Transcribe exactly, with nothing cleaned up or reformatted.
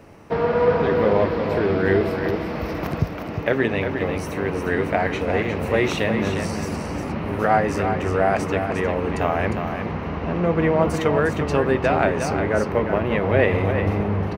They're going through the roof. Everything, Everything goes through the roof, actually. Inflation is rising drastically all the time. And nobody wants to work until they die, so we gotta put money away.